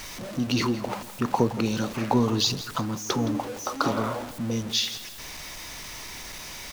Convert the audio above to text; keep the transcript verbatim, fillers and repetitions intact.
y'igihugu yo kongera ubworozi amatungo akaba menshi